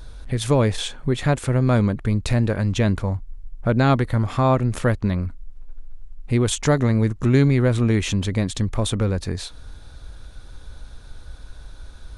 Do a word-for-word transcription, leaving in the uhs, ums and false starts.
His voice, which had for a moment been tender and gentle, had now become hard and threatening. He was struggling with gloomy resolutions against impossibilities.